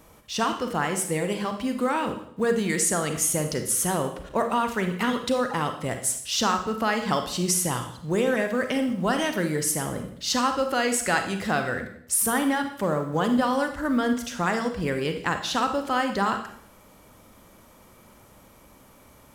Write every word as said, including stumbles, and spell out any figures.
Shopify is there to help you grow. Whether you're selling scented soap or offering outdoor outfits, Shopify helps you sell. Wherever and whatever you're selling, Shopify's got you covered. Sign up for a one dollar per month trial period at Shopify dot com.